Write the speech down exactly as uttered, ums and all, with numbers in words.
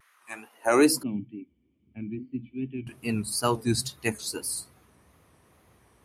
and Harris County and is situated in southeast Texas.